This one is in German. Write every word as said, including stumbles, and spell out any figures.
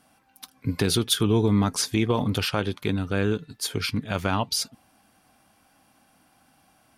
Der Soziologe Max Weber unterscheidet generell zwischen Erwerbs-